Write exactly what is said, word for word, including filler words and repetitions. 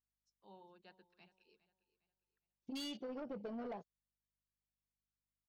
o ya te tienes que ir. Sí, te digo que tengo las